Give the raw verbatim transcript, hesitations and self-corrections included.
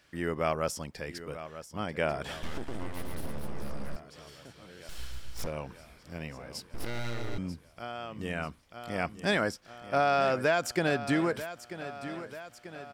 You about wrestling takes, but wrestling my takes God. So, anyways, um, yeah, yeah. Anyways, uh, that's gonna do it. That's gonna do it. That's gonna.